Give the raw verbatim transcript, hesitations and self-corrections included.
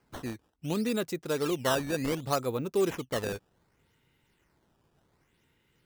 ಮುಂದಿನ ಚಿತ್ರಗಳು ಬಾಯಿಯ ಮೇಲ್ಭಾಗವನ್ನು ತೋರಿಸುತ್ತವೆ.